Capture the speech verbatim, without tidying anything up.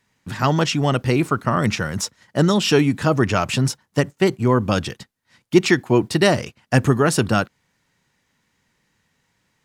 how much you want to pay for car insurance, and they'll show you coverage options that fit your budget. Get your quote today at Progressive dot com.